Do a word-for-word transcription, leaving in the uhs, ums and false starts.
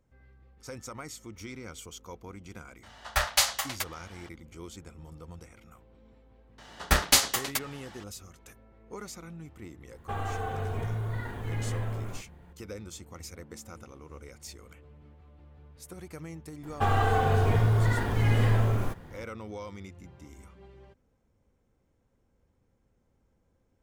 senza mai sfuggire al suo scopo originario: isolare i religiosi dal mondo moderno. Per ironia della sorte, ora saranno i primi a conoscere la verità, pensò Kirsch, chiedendosi quale sarebbe stata la loro reazione. Storicamente gli uomini erano uomini di Dio.